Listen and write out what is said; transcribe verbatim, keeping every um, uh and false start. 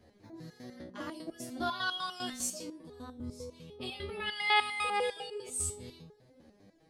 I was lost in love's embrace.